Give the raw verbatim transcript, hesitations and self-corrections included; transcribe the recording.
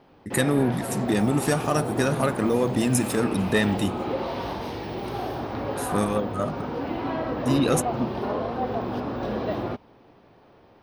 كانوا بي- بيعملوا فيها حركة كده، الحركة اللي هو بينزل فيها لقدام دي. فدي أصلا